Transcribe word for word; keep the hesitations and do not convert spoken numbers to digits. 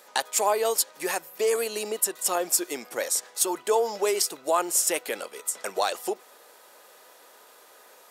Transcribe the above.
At trials, you have very limited time to impress, so don't waste one second of it. And while football